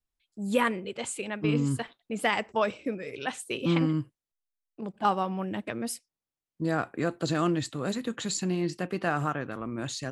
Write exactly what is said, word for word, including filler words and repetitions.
jännite siinä biisissä, mm. niin sä et voi hymyillä siihen. Mm. Mutta tämä on vaan mun näkemys. Ja jotta se onnistuu esityksessä, niin sitä pitää harjoitella myös siellä